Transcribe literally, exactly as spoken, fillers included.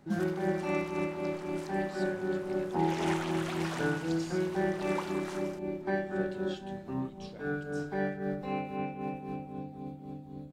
Footage to be tracked.